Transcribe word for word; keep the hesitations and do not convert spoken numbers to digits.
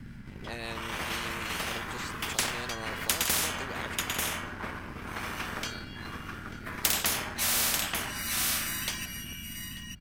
and we'll just chime in on our flash and do action.